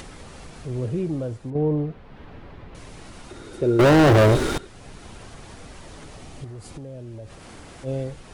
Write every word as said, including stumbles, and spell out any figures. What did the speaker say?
वही मज़मून चल रहा है जिसमें अल्लाह ने